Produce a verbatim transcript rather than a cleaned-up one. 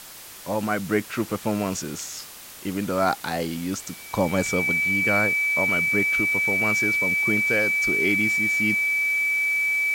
all my breakthrough performances, even though I, I used to call myself a G guy, all my breakthrough performances from Quintet to A D C C